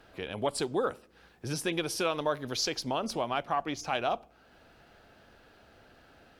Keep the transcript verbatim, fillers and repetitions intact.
Okay, and what's it worth? Is this thing going to sit on the market for six months while my property's tied up?